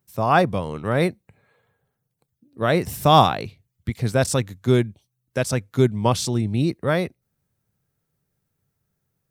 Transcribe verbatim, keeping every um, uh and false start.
thigh bone, right? Right? Thigh, because that's like a good, that's like good muscly meat, right?